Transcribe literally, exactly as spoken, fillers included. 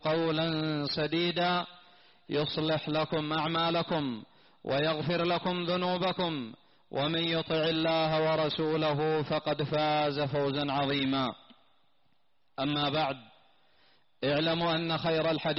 قولا سديدا يصلح لكم أعمالكم ويغفر لكم ذنوبكم ومن يطع الله ورسوله فقد فاز فوزا عظيما. أما بعد، اعلموا أن خير الحديث